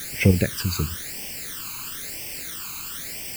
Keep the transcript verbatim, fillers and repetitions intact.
productism.